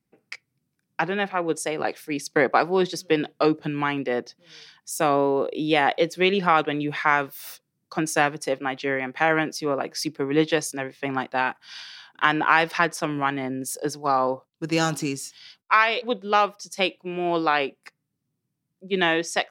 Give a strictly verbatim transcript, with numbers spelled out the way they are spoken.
I don't know if I would say like free spirit, but I've always just been open-minded. Mm. So yeah, it's really hard when you have conservative Nigerian parents who are like super religious and everything like that. And I've had some run-ins as well. With the aunties? I would love to take more like, you know, sex